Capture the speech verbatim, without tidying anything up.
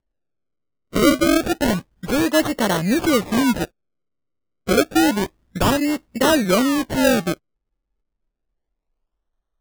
営業時間じゅうごじからにじゅうさんじ。定休日だいにだいよん日曜日。